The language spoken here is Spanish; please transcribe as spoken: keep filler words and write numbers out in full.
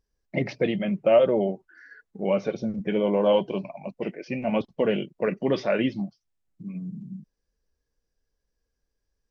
experimentar o, o hacer sentir dolor a otros nada más porque sí, nada más por el, por el puro sadismo. Mm,